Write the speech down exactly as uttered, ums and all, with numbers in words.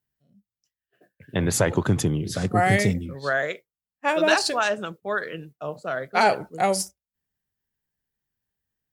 And the cycle continues. Cycle right, continues. Right. How so that's you? Why it's important. Oh, sorry. I, I was,